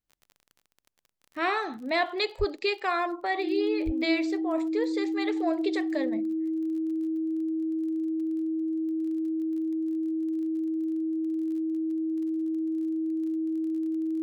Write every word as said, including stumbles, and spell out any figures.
हाँ, मैं अपने खुद के काम पर ही देर से पहुंचती हूँ सिर्फ मेरे फोन के चक्कर में।